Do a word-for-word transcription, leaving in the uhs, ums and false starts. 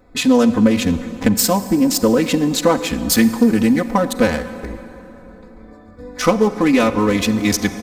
For additional information, consult the installation instructions included in your parts bag. Trouble-free operation is dependent